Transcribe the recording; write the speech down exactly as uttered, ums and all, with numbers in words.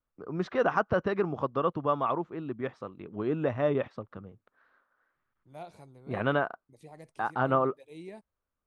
مش كده، حتى تاجر مخدراته بقى معروف ايه اللي بيحصل وايه اللي هيحصل كمان. لا خلي يعني بالك، انا ده في حاجات كتير قوي انا إدارية